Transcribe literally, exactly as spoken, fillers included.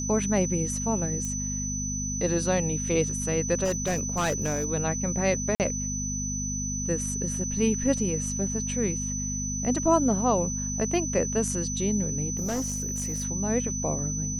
Or it may be as follows. It is only fair to say that I don't quite know when I can pay it back. This is the plea piteous for the truth, and upon the whole, I think that this is generally the most successful mode of borrowing.